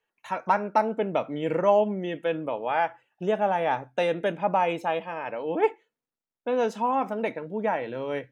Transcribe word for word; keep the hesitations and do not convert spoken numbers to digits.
ทตั้งตั้งเป็นแบบมีร่มมีเป็นแบบว่าเรียกอะไรอะเต็นท์เป็นผ้าใบชายหาดอะอุ๊ยน่าจะชอบทั้งเด็กทั้งผู้ใหญ่เลย